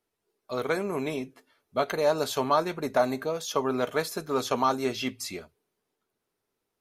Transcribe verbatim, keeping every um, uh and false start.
El Regne Unit va crear la Somàlia Britànica sobre les restes de la Somàlia egípcia.